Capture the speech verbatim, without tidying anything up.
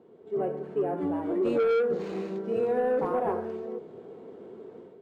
Would you like to see our flowers? Deer, deer, what else?